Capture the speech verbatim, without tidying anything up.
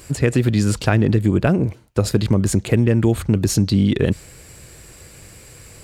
ganz herzlich für dieses kleine Interview bedanken, dass wir dich mal ein bisschen kennenlernen durften, ein bisschen die